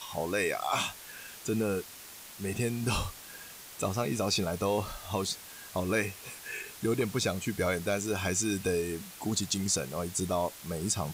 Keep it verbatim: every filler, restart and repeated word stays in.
好累啊，真的每天都早上一早醒来都好好累，有点不想去表演，但是还是得鼓起精神，然后一直到每一场